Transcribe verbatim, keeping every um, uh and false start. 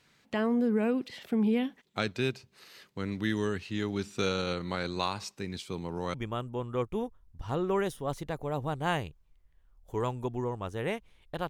down the road from here? I did when we were here with uh, my last Danish film, Aurora. বিমানবন্দৰটো ভালদৰে চোৱাচিতা কৰা হোৱা নাই। সুৰংগবোৰৰ মাজেৰে এটা